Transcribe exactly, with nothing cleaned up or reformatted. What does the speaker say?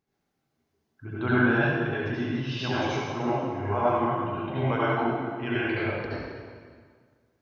Le dolmen a été édifié en surplomb du rameau de Tombaco et Récap.